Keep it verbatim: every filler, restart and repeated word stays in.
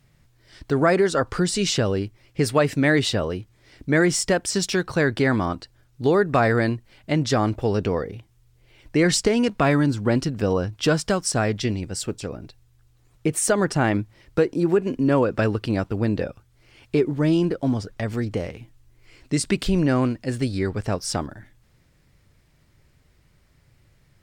The writers are Percy Shelley, his wife Mary Shelley, Mary's stepsister Claire Guermont, Lord Byron, and John Polidori. They are staying at Byron's rented villa just outside Geneva, Switzerland. It's summertime, but you wouldn't know it by looking out the window. It rained almost every day. This became known as the year without summer.